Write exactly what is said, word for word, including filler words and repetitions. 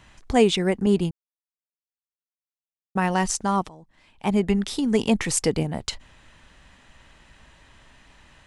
Pleasure at meeting my last novel, and had been keenly interested in it.